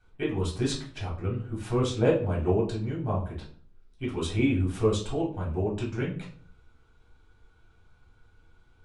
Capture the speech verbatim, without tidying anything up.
It was this chaplain who first led my lord to Newmarket. It was he who first taught my lord to drink.